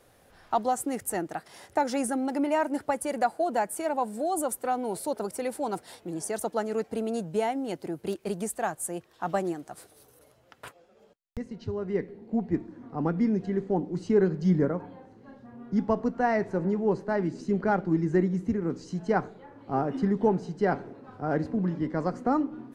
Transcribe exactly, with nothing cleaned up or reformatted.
областных центрах. Также из-за многомиллиардных потерь дохода от серого ввоза в страну сотовых телефонов министерство планирует применить биометрию при регистрации абонентов. Если человек купит мобильный телефон у серых дилеров и попытается в него ставить сим-карту или зарегистрировать в сетях, телеком-сетях Республики Казахстан,